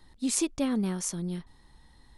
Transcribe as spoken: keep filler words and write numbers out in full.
You sit down now, Sonia.